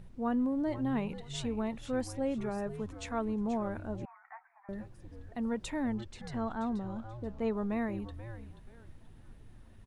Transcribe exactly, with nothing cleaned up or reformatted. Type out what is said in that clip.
One moonlit night, she went for a sleigh drive with Charlie Moore of and returned to tell Alma that they were married.